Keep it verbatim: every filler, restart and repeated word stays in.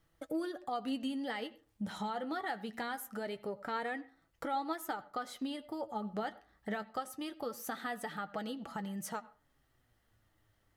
उल अबिदिनलाई धर्म र विकास गरेको कारण क्रमशः कश्मीरको अकबर र कश्मीरको शाहजहाँ पनि भनिन्छ।